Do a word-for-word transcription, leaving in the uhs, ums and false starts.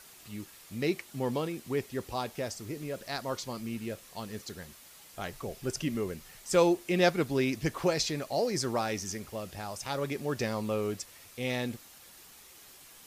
you make more money with your podcast. So hit me up at Mark Savant Media on Instagram. All right, cool. Let's keep moving. So inevitably, the question always arises in Clubhouse, how do I get more downloads? And